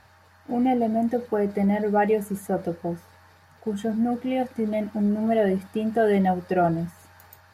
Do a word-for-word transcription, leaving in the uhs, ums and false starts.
Un elemento puede tener varios isótopos, cuyos núcleos tienen un número distinto de neutrones.